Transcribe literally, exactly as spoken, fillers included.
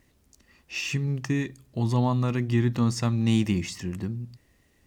Şimdi o zamanlara geri dönsem neyi değiştirirdim?